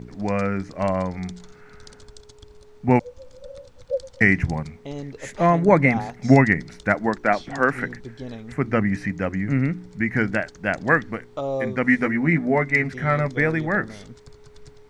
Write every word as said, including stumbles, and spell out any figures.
was um, well, Age one. And um, War Games. War Games. That worked out perfect for W C W mm-hmm. because that that worked, but in W W E, War Games kind of barely works.